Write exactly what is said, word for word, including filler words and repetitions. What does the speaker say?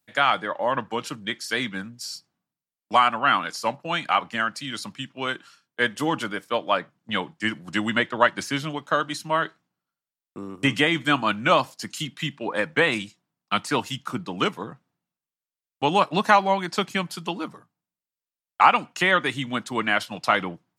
God, there aren't a bunch of Nick Sabans lying around. At some point, I guarantee you there's some people at, at Georgia that felt like, you know, did, did we make the right decision with Kirby Smart? Mm-hmm. He gave them enough to keep people at bay until he could deliver. But look, look how long it took him to deliver. I don't care that he went to a national title